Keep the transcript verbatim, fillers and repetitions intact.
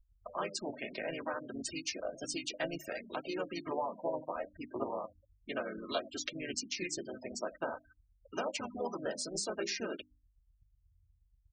I talk in, get any random teacher to teach anything, like even people who aren't qualified, people who are, you know, like just community tutors and things like that. They'll charge more than this, and so they should.